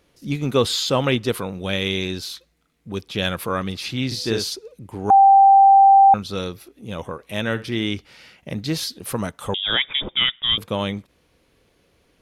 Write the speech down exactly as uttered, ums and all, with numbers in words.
You can go so many different ways with Jennifer. I mean, she's just great in terms of, you know, her energy and just from a career going